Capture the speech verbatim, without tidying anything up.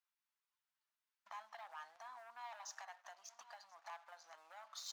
D'altra banda, una de les característiques notables del lloc